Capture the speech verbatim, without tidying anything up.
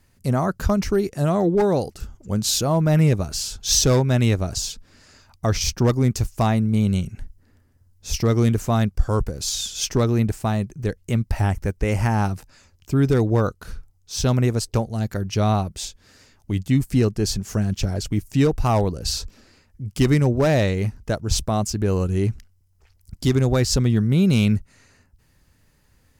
in our country and our world, when so many of us, so many of us are struggling to find meaning, struggling to find purpose, struggling to find their impact that they have through their work. So many of us don't like our jobs. We do feel disenfranchised. We feel powerless. Giving away that responsibility, giving away some of your meaning,